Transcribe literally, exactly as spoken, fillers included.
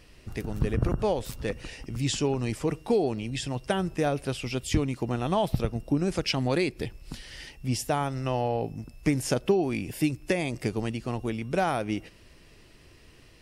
con delle proposte, vi sono i forconi, vi sono tante altre associazioni come la nostra con cui noi facciamo rete, vi stanno pensatori, think tank come dicono quelli bravi.